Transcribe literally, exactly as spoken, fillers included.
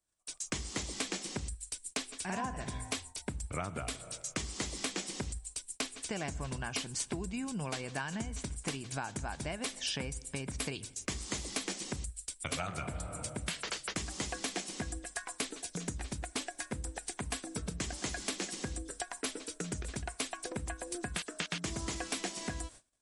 Radar. Radar. Telefon u našem studiju nula jedanaest tri dva dva devet šest pet tri. Radar.